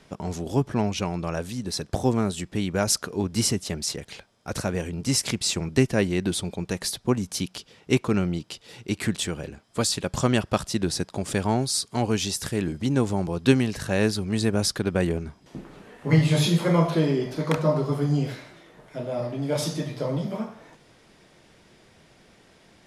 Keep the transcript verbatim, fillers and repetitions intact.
en vous replongeant dans la vie de cette province du Pays Basque au dix-septième siècle, à travers une description détaillée de son contexte politique, économique et culturel. Voici la première partie de cette conférence, enregistrée le huit novembre deux mille treize au Musée Basque de Bayonne. Oui, je suis vraiment très, très content de revenir à l'Université du temps libre.